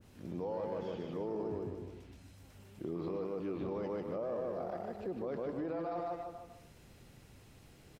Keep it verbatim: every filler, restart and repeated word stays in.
Nove noite. E os outros dizem, não, ah, que mãe, tu vira lá.